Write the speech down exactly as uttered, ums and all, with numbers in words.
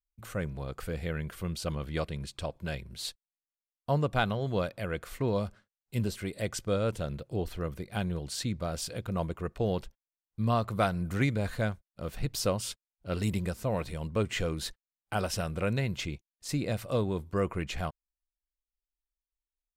framework for hearing from some of yachting's top names. On the panel were Eric Fleur, industry expert and author of the annual C B A S Economic Report, Mark van Driebecher of Hypsos, a leading authority on boat shows, Alessandra Nenci, C F O of brokerage house